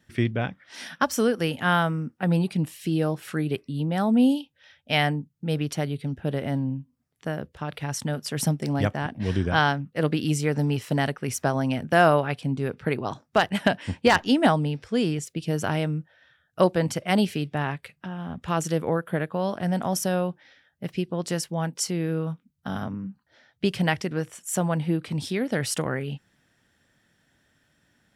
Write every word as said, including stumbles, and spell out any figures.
feedback? Absolutely. Um, I mean, you can feel free to email me, and maybe, Ted, you can put it in the podcast notes or something like yep, that. We'll do that. Um, it'll be easier than me phonetically spelling it, though I can do it pretty well. But yeah, email me, please, because I am open to any feedback, uh, positive or critical. And then also, if people just want to um, be connected with someone who can hear their story,